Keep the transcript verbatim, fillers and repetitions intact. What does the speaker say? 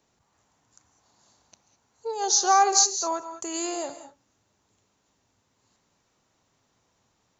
мне жаль что ты